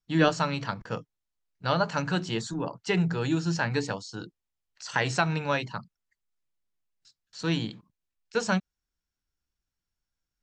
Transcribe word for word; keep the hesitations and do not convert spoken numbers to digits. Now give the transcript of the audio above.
又要上一堂课，然后那堂课结束了，间隔又是三个小时才上另外一堂，所以这三